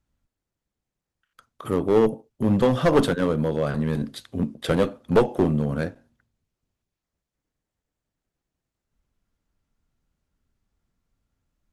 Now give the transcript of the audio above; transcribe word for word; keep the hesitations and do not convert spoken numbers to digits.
그리고 운동하고 저녁을 먹어? 아니면 운- 저녁 먹고 운동을 해?